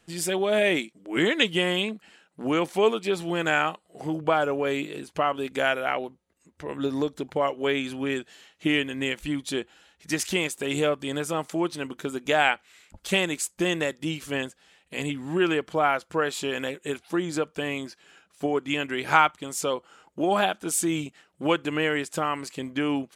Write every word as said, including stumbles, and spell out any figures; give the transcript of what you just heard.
You say, well, hey, we're in the game. Will Fuller just went out, who, by the way, is probably a guy that I would probably look to part ways with here in the near future. He just can't stay healthy, and it's unfortunate because the guy can't extend that defense, and he really applies pressure, and it, it frees up things for DeAndre Hopkins. So we'll have to see what Demaryius Thomas can do